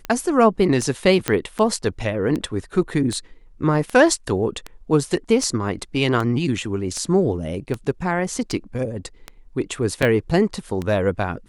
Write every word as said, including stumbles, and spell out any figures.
As the robin is a favourite foster parent with cuckoos, my first thought was that this might be an unusually small egg of the parasitic bird, which was very plentiful thereabouts.